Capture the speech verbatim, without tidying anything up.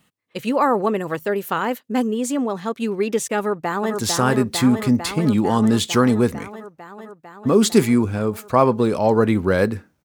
If you are a woman over thirty-five, magnesium will help you rediscover balance. Decided to continue on this journey with me. Most of you have probably already read